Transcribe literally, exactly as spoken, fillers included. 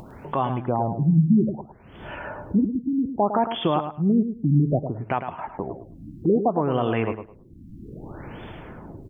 mikä on hyvä. Nyt kannattaa katsoa, mitä se tapahtuu. Leipä voi olla leivottu.